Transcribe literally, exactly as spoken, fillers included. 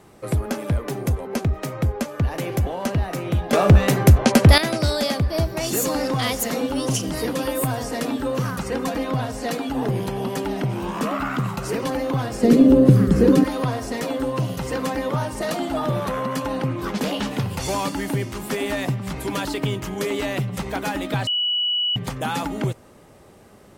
Download your favorite song at original. Shaking to a yeah,